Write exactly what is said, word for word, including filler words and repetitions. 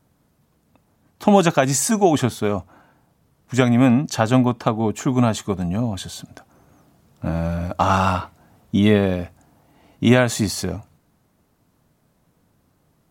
털모자까지 쓰고 오셨어요. 부장님은 자전거 타고 출근하시거든요. 하셨습니다. 에, 아, 이해, 이해할 수 있어요.